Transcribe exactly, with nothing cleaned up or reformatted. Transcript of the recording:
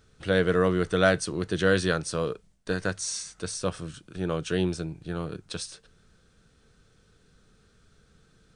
play a bit of rugby with the lads with the jersey on. So that, that's the stuff of, you know, dreams, and, you know, just